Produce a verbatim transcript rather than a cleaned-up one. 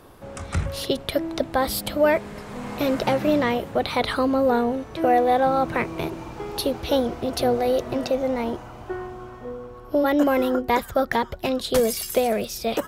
She took the bus to work and every night would head home alone to her little apartment to paint until late into the night. One morning, Beth woke up and she was very sick.